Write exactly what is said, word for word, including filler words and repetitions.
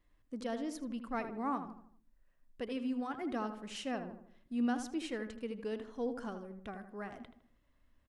The judges will be quite wrong. But if you want a dog for show, you must be sure to get a good whole-colored dark red.